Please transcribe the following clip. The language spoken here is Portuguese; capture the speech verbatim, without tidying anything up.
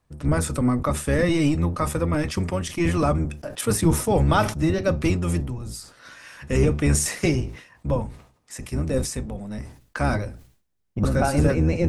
Mas foi tomar um café e aí no café da manhã tinha um pão de queijo lá. Tipo assim, o formato dele era bem duvidoso. Aí eu pensei, bom, isso aqui não deve ser bom, né? Cara, E os não caras tá, e, fizeram. e,